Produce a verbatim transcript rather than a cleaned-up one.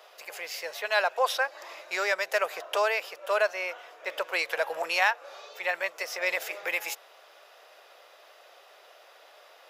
Así que felicitaciones a la POSA y obviamente a los gestores, gestoras de, de estos proyectos. La comunidad finalmente se beneficia.